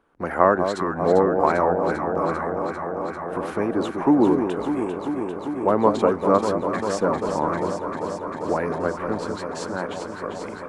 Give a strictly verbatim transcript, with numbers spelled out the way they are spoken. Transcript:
My heart is still more wild than thine, for fate is cruel to me. Why must I thus in exile find? Why is my princess snatched from me?